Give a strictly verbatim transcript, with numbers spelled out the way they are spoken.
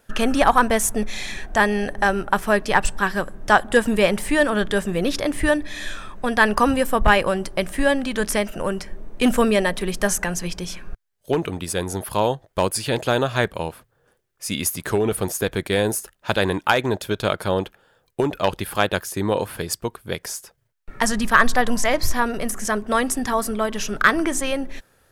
Kennen die auch am besten, dann ähm, erfolgt die Absprache, da dürfen wir entführen oder dürfen wir nicht entführen. Und dann kommen wir vorbei und entführen die Dozenten und informieren natürlich, das ist ganz wichtig. Rund um die Sensenfrau baut sich ein kleiner Hype auf. Sie ist Ikone von Step Against, hat einen eigenen Twitter-Account und auch die Freitagsdemo auf Facebook wächst. Also die Veranstaltung selbst haben insgesamt neunzehntausend Leute schon angesehen.